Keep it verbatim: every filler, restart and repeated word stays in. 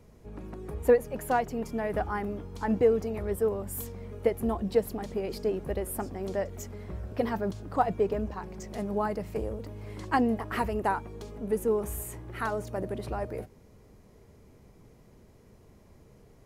So it's exciting to know that I'm, I'm building a resource that's not just my PhD, but is something that can have a, quite a big impact in the wider field, and having that resource housed by the British Library.